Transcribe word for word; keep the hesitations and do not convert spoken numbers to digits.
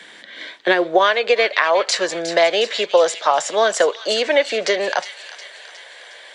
And I want to get it out to as many people as possible. And so even if you didn't